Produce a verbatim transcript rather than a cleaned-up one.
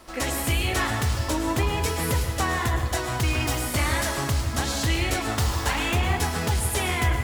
Красиво увидеться в парке, пересяду в машину, поеду по сердцу.